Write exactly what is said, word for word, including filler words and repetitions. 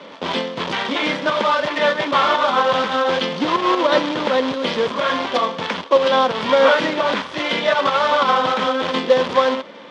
He's no ordinary man. You and you and you should run, come. Oh Lord of mercy, run, come see a man. There's one